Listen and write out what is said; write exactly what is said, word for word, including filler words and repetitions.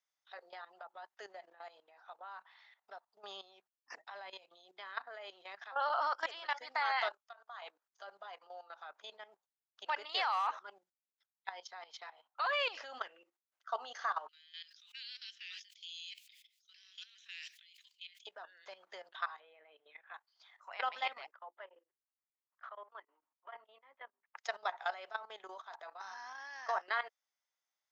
สัญญาณแบบว่าเตือน อะไรอย่างเงี้ยค่ะ ว่าแบบมี อะไรอย่างงี้นะ อะไรอย่างเงี้ยค่ะ เออ ๆ เคยเห็นได้ยินนะพมันี่แต ขึ้นมาตอน ตอนบ่าย ตอนบ่ายโมงอะค่ะ พี่นั่งกินวันนี้ก๋วยเตี๋ยเหรอ? วอยู่แล้วมัน ใช่ ๆ เฮ้ย! ๆ คือเหมือนเขามีข่าว มา ที่แบบแจ้งเตือนภัย อะไรอย่างเงี้ยค่ะ ของแอรอบแรกเหมือนเขาไป เขาเหมือนวันนี้น่าจะ จังหวัดอะไรบ้างไม่รู้ค่ะ แต่ว่า อา ก่อนหน้า